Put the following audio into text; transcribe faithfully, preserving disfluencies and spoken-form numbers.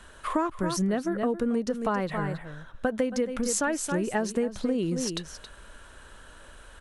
Croppers never openly defied her, but they did precisely as they pleased.